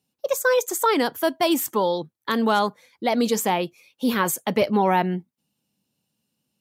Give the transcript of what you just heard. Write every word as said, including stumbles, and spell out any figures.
he decides to sign up for baseball. And, well, let me just say, he has a bit more um,